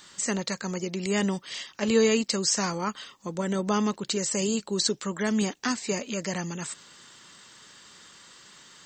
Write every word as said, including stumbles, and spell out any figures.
Anataka majadiliano aliyoyaita usawa wa Bwana Obama kutia sahihi kuhusu programu ya afya ya gharama nafuu.